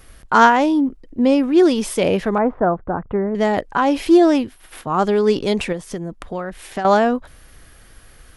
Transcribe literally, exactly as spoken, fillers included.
I may really say for myself, Doctor, that I feel a fatherly interest in the poor fellow.